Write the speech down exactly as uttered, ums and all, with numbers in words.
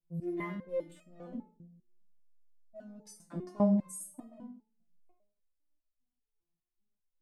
Ben diye düşünüyorum. Sıkıntı olmaz.